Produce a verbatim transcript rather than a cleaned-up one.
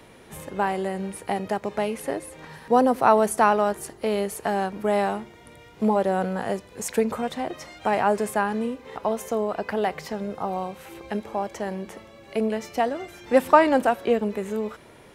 violins and double basses. One of our starlots is a rare modern uh, string quartet by Aldesani, also a collection of important English cellos. Wir freuen uns auf Ihren Besuch.